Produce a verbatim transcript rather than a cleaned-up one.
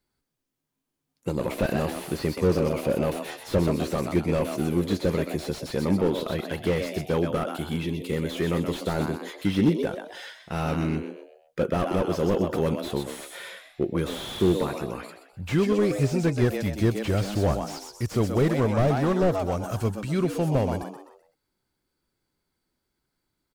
they're not fit enough, the same players are not fit enough, some of them just aren't good enough, we've just never had consistency of numbers, I, I guess, to build that cohesion, chemistry and understanding, because you need that. Um, but that, that was a little glimpse of what we're so badly lacking. Jewelry isn't a gift you give just once. It's a way to remind your loved one of a beautiful moment